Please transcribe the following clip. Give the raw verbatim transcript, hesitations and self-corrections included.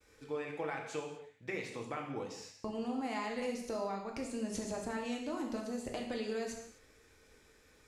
del colapso de estos bambúes. Con un humedal, esto, agua que se está saliendo, entonces el peligro es